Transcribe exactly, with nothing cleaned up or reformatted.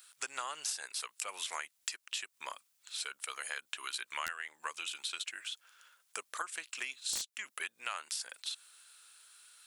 "The nonsense of fellows like Tip Chipmunk," said Featherhead to his admiring brothers and sisters. "The perfectly stupid nonsense."